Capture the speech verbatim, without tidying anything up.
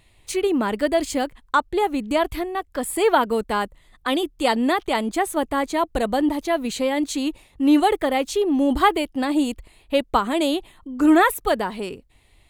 H D मार्गदर्शक आपल्या विद्यार्थ्यांना कसे वागवतात आणि त्यांना त्यांच्या स्वतःच्या प्रबंधाच्या विषयांची निवड करायची मुभा देत नाहीत हे पाहणे घृणास्पद आहे.